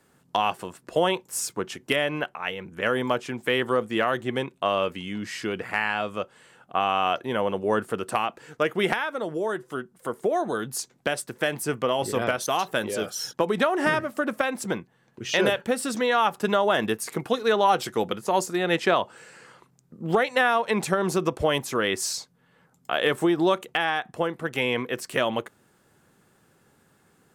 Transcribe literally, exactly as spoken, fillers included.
off of points, which again, I am very much in favor of the argument of you should have, uh, you know, an award for the top. Like we have an award for, for forwards, best defensive, but also yes, best offensive, yes. but we don't have it for defensemen. And that pisses me off to no end. It's completely illogical, but it's also the N H L. Right now, in terms of the points race, uh, if we look at point per game, it's Cale Makar.